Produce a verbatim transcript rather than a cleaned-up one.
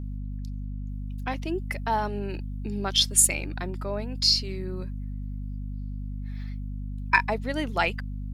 I think um, much the same. I'm going to. I, I really like